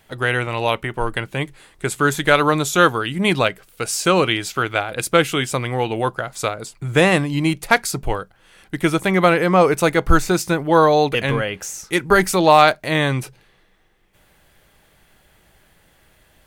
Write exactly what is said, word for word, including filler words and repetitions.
greater than a lot of people are going to think, because first you got to run the server. You need like facilities for that, especially something World of Warcraft size. Then you need tech support, because the thing about an M M O, it's like a persistent world. It and breaks. It breaks a lot, and